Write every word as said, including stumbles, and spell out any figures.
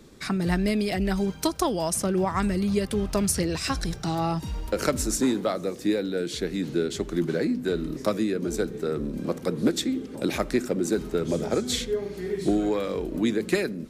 حمل الهمامي أنه تتواصل عملية طمس الحقيقة. خمس سنين بعد اغتيال الشهيد شكري بالعيد القضية ما زالت ما تقدمتش، الحقيقة ما زالت ما ظهرتش، وإذا كان